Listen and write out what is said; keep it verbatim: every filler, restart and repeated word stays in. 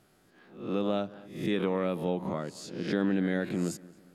Lilla Theodora Volkwartz, a German-American with